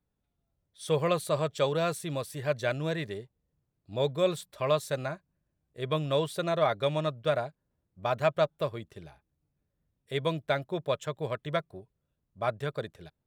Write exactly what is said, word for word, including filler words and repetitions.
ଷୋହଳଶହ ଚଉରାଶି ମସିହା ଜାନୁଆରୀରେ ମୋଗଲ ସ୍ଥଳସେନା ଏବଂ ନୌସେନାର ଆଗମନ ଦ୍ୱାରା ବାଧାପ୍ରାପ୍ତ ହୋଇଥିଲା ଏବଂ ତାଙ୍କୁ ପଛକୁ ହଟିବାକୁ ବାଧ୍ୟ କରିଥିଲା ।